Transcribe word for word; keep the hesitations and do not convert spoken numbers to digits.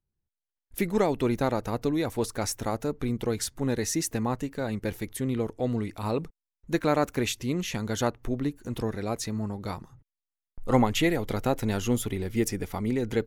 Figura autoritară a tatălui a fost castrată printr-o expunere sistematică a imperfecțiunilor omului alb, declarat creștin și angajat public într-o relație monogamă. Romancierii au tratat neajunsurile vieții de familie drept